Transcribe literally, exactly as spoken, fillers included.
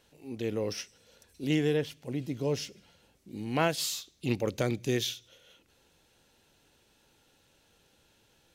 de los líderes políticos más importantes